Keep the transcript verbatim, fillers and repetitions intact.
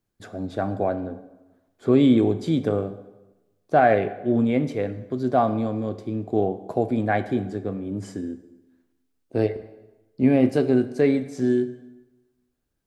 传相关的。所以我记得在五年前，不知道你有没有听过 COVID 十九 这个名词？对，因为这个这一支